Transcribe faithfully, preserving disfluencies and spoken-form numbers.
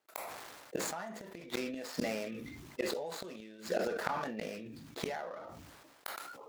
The scientific genus name is also used as a common name, Kiara.